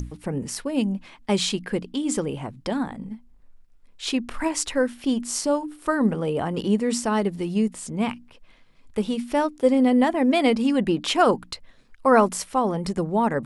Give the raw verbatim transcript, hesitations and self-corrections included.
from the swing as she could easily have done. She pressed her feet so firmly on either side of the youth's neck that he felt that in another minute he would be choked, or else fall into the water